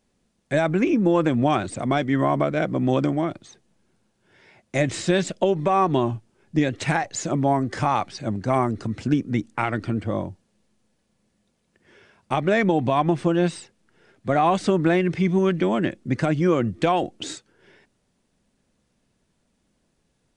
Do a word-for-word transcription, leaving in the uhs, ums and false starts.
And I believe more than once. I might be wrong about that, but more than once. And since Obama, the attacks among cops have gone completely out of control. I blame Obama for this, but I also blame the people who are doing it, because you're adults.